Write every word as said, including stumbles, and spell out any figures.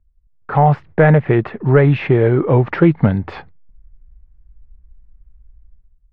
Cost-benefit ratio of treatment.